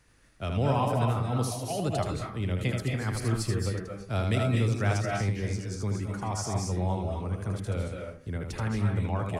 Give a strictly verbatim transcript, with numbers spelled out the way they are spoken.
Uh, more often than not, almost all the time, you know, can't speak in absolutes here, but uh, making those drastic changes is going to be costly in the long run when it comes to, you know, timing the market